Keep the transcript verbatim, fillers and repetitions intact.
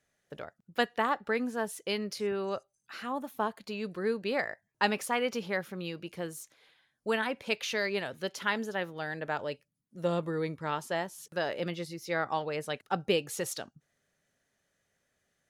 the door. But that brings us into how the fuck do you brew beer? I'm excited to hear from you because when I picture, you know, the times that I've learned about like the brewing process, the images you see are always like a big system.